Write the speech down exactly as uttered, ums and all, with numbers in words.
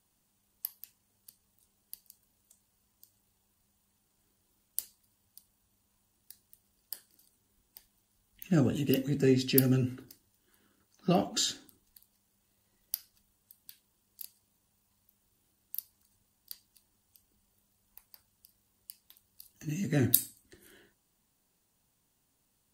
You know what you get with these German locks. And there you go.